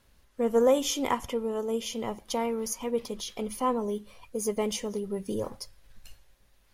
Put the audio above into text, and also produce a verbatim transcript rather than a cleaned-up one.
Revelation after revelation of Jairus' heritage and family is eventually revealed.